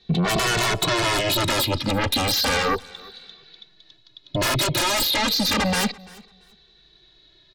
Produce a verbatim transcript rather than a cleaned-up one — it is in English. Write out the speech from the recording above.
The way that Alcoa usually does with the rookies, so maybe Dallas starts instead of Mike.